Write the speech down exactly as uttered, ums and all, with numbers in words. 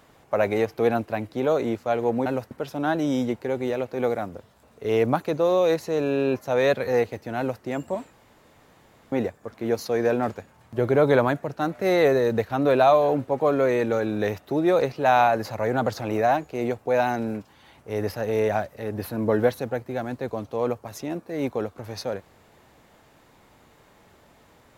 para que ellos estuvieran tranquilos y fue algo muy personal y creo que ya lo estoy logrando. Eh, más que todo es el saber eh, gestionar los tiempos, familia, porque yo soy del norte. Yo creo que lo más importante, dejando de lado un poco lo, lo, el estudio, es la, desarrollar una personalidad que ellos puedan eh, des, eh, desenvolverse prácticamente con todos los pacientes y con los profesores.